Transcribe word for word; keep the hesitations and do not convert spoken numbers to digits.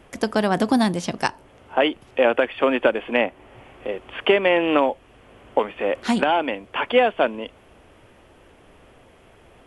くところはどこなんでしょうか。はい、えー、私本日はですね、えー、つけ麺のお店、はい、ラーメン竹屋さんに